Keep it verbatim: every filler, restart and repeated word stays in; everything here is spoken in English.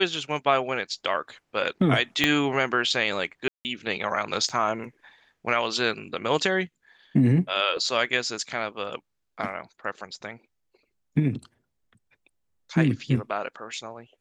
just went by when it's dark, but hmm. I do remember saying like good evening around this time when I was in the military. Mm-hmm. Uh, so I guess it's kind of a, I don't know, preference thing. Hmm. How you feel about it personally?